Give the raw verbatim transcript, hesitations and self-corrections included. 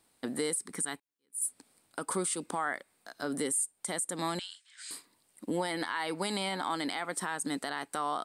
of this because I think it's a crucial part of this testimony. When I went in on an advertisement that I thought